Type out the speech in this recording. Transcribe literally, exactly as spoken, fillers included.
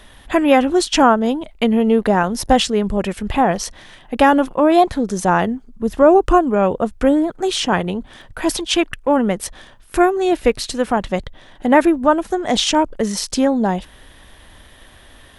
Henrietta was charming in her new gown, specially imported from Paris, a gown of oriental design, with row upon row of brilliantly shining, crescent-shaped ornaments firmly affixed to the front of it, and every one of them as sharp as a steel knife.